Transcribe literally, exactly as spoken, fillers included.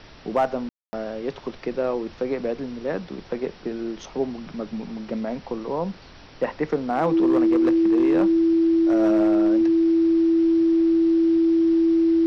وبعد ما يدخل كده ويتفاجئ بعيد الميلاد ويتفاجئ بالصحاب متجمعين كلهم، تحتفل معاه وتقول له انا جايب لك هديه. آه